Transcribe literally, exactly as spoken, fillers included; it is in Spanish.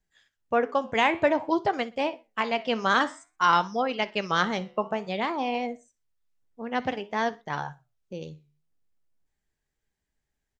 por comprar, pero justamente a la que más amo y la que más es compañera es una perrita adoptada. Sí.